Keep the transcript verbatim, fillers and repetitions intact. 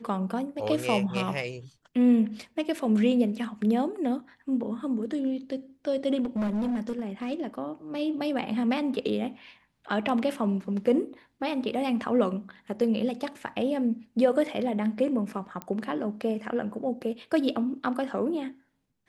còn có mấy Ủa, cái nghe phòng nghe họp. hay. Ừ, mấy cái phòng riêng dành cho học nhóm nữa. Hôm bữa hôm bữa tôi tôi tôi tôi đi một mình, nhưng mà tôi lại thấy là có mấy mấy bạn ha, mấy anh chị đấy ở trong cái phòng phòng kính, mấy anh chị đó đang thảo luận. Là tôi nghĩ là chắc phải um, vô có thể là đăng ký một phòng học cũng khá là ok, thảo luận cũng ok. Có gì ông ông coi thử nha.